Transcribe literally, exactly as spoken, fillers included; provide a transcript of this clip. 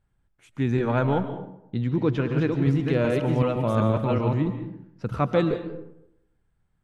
tu te plaisais vraiment. Et du coup, quand tu réécoutes cette musique à ce moment-là, enfin, enfin, aujourd'hui, ça te rappelle